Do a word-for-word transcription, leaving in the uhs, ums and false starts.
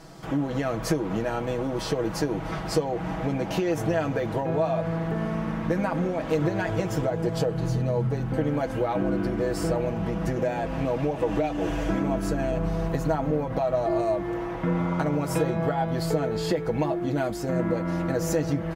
We were young too, you know what I mean? We were shorty too. So when the kids now, they grow up, they're not more, and they're not into like the churches, you know. They pretty much, well, I want to do this, I want to be, do that, you know, more of a rebel, you know what I'm saying? It's not more about a, uh, I don't want to say grab your son and shake him up, you know what I'm saying? But in a sense, you